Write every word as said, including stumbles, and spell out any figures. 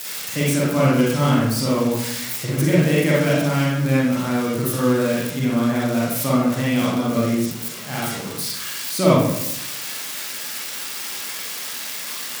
takes up quite a bit of time. So if it's going to take up that time, then I would prefer that, you know, I have that fun hang out with my buddies afterwards. So